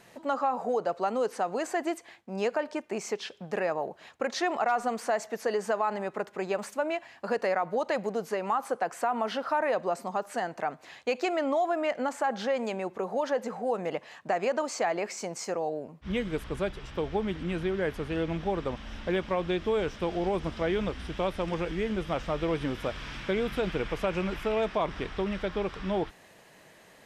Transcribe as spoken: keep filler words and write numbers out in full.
Года плануецца высадзіць некалькі тысяч дрэваў. Прычым разам са спецыялізаванымі прадпрыемствамі гэтай работай будуць займацца таксама жыхары абласнога цэнтра. Якімі новымі насаджэннямі ўпрыгожаць Гомель, даведаўся Олег Сенсіроў. Нельга сказаць, што Гомель не з'яўляецца зеленым горадам, але праўда і тое, што ў розных раёнах сітуацыя можа вельмі значна адрознівацца. Калі ў цэнтры пасаджаны цэлыя паркі, то ў некаторых новых